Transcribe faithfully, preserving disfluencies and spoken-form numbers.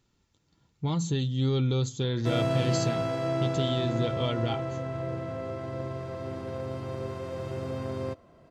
Once you lose the patient, it is a wrap.